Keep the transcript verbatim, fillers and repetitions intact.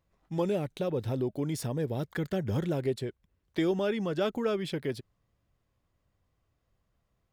મને આટલા બધા લોકોની સામે વાત કરતાં ડર લાગે છે. તેઓ મારી મજાક ઉડાવી શકે છે.